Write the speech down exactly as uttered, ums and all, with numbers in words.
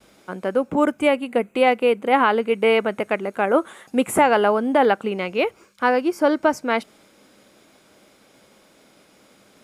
ಅಂಥದ್ದು ಪೂರ್ತಿಯಾಗಿ ಗಟ್ಟಿಯಾಗಿ ಇದ್ದರೆ ಆಲೂಗೆಡ್ಡೆ ಮತ್ತು ಕಡಲೆಕಾಳು ಮಿಕ್ಸ್ ಆಗಲ್ಲ, ಒಂದಲ್ಲ ಕ್ಲೀನಾಗಿ. ಹಾಗಾಗಿ ಸ್ವಲ್ಪ ಸ್ಮ್ಯಾಶ್